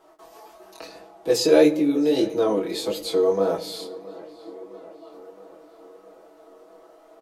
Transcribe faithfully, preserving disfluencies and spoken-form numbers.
Beth sy'n rhaid i fi wneud nawr i sortio fo mas?